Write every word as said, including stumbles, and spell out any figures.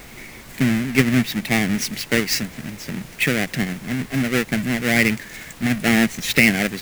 uh, giving him some time and some space and, and some chill-out time. I'm, I'm a work, I'm not writing, I'm not balanced and staying out of his